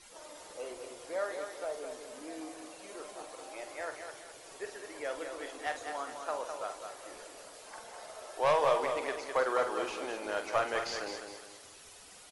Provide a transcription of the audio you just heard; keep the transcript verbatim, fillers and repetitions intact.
a, a very exciting new computer company. And Eric, this is the uh, LiquidVision X one. Tell us about that computer. Well, uh, we think it's quite a revolution in uh, Trimix and